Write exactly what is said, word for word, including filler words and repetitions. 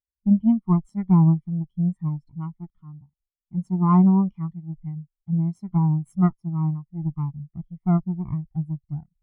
Then came forth Sir Gawain from the king's host in offered combat, and Sir Lionel encountered with him, and there Sir Gawain smote Sir Lionel through the body, that he fell to the earth as if dead.